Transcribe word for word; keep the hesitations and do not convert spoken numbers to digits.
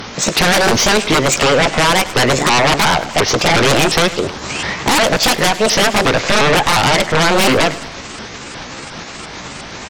Security and safety of this gateway product that is all about for security and safety. Alright, well check it out for yourself. I'm going to fill out article on my web.